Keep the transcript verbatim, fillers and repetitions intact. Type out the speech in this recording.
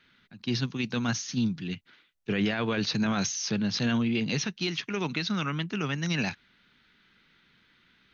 Aquí es un poquito más simple, pero allá igual suena más, suena, suena muy bien. Eso aquí, el choclo con queso normalmente lo venden en las